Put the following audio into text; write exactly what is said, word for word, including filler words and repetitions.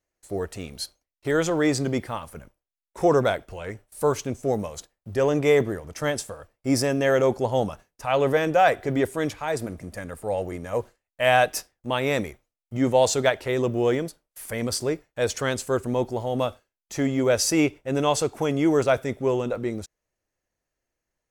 four teams. Here's a reason to be confident. Quarterback play, first and foremost. Dillon Gabriel, the transfer, he's in there at Oklahoma. Tyler Van Dyke could be a fringe Heisman contender for all we know at Miami. You've also got Caleb Williams, famously, has transferred from Oklahoma to U S C. And then also Quinn Ewers, I think, will end up being the